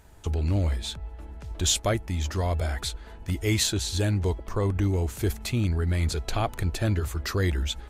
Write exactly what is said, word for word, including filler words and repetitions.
noise. Despite these drawbacks, the Asus ZenBook Pro Duo fifteen remains a top contender for traders